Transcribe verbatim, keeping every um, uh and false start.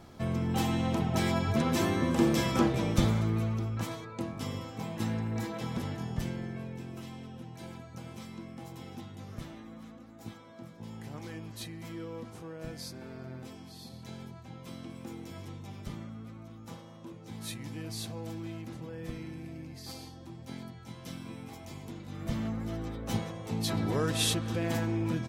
To worship and